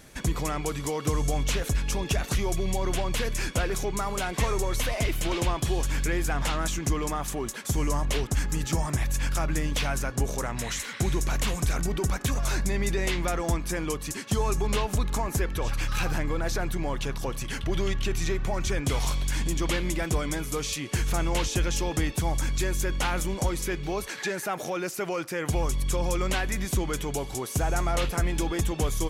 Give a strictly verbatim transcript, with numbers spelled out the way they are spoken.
میکنم بادیگاردا رو بام کفت چون کرد خیابون ما رو وانتد، ولی خب معمولا کارو بار سیف ولو من پر ریزم همشون جلو من فولد سولو هم قد میجامت قبل این که ازت بخورم مشت بودو پتونتر بودو پتو نمیده این ورو آنتن لوتی یه آلبوم لاوود کانسپتات خدنگا نشن تو مارکت قاطی بودوید که تی جی پانچ انداخت اینجا بهم میگن دایمنز داشتی فن عاشق شابیتام جنست ارزون آیست باز جنسم خالص والتر وایت تا حالا ندیدی صبح تو با کس زدم برات همین دو بیتو با